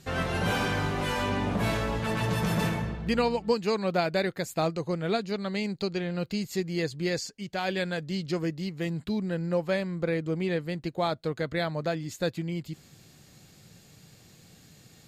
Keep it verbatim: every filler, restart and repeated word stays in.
Di nuovo buongiorno da Dario Castaldo con l'aggiornamento delle notizie di S B S Italian di giovedì ventuno novembre duemilaventiquattro che apriamo dagli Stati Uniti.